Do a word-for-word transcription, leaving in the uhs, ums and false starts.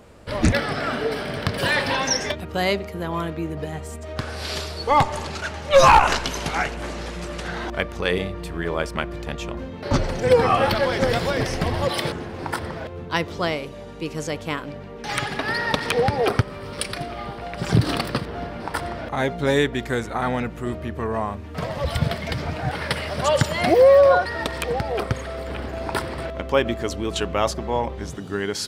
I play because I want to be the best. I play to realize my potential. I play because I can. I play because I want to prove people wrong. I play because wheelchair basketball is the greatest